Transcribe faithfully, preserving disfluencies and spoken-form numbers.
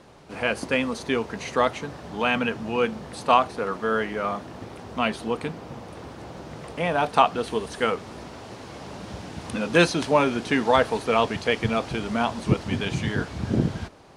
It has stainless steel construction, laminate wood stocks that are very uh, nice looking. And I topped this with a scope. Now, this is one of the two rifles that I'll be taking up to the mountains with me this year.